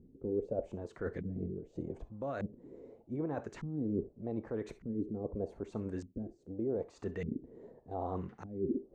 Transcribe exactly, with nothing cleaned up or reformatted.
reception as Crooked Rain received. But even at the time, many critics praised Malcolm X for some of his best lyrics to date. Um, I